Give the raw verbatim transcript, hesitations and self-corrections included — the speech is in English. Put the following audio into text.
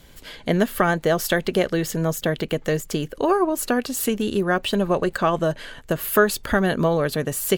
in the front, they'll start to get loose and they'll start to get those teeth. Or we'll start to see the eruption of what we call the, the first permanent molars, or the